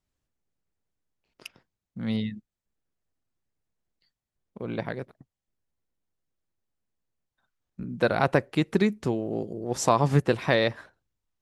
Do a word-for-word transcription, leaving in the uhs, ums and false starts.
مين؟ قول لي حاجة تانية. درقعتك كترت و... وصعبت الحياة.